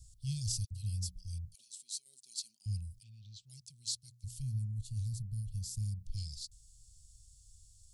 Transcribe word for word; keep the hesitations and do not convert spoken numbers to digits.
Yes, said Gideon Spilett, but his reserve does him honor, and it is right to respect the feeling which he has about his sad past.